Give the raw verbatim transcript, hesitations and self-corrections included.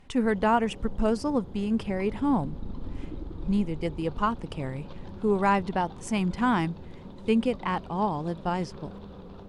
to her daughter's proposal of being carried home. Neither did the apothecary, who arrived about the same time, think it at all advisable.